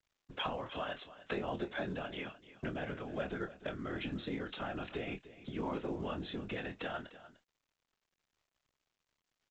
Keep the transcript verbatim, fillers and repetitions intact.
Power plants, they all depend on you. No matter the weather, emergency, or time of day, you're the ones who'll get it done.